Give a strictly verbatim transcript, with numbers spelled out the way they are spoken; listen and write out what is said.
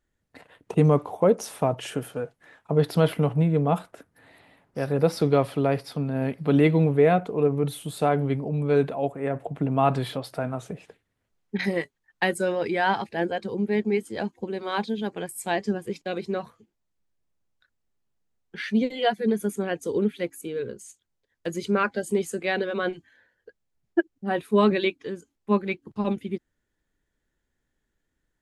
Thema Kreuzfahrtschiffe. Habe ich zum Beispiel noch nie gemacht. Wäre das sogar vielleicht so eine Überlegung wert oder würdest du sagen, wegen Umwelt auch eher problematisch aus deiner Sicht? Also ja, auf der einen Seite umweltmäßig auch problematisch, aber das Zweite, was ich glaube ich noch schwieriger finde, ist, dass man halt so unflexibel ist. Also ich mag das nicht so gerne, wenn man halt vorgelegt ist, vorgelegt bekommt, wie viel